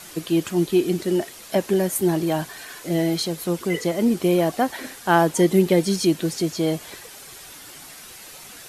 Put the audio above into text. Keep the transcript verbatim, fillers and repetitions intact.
기 총기 인터넷 애플스나리아 셰프소크 제 아니 데야다 아 제dunga 지지도 세제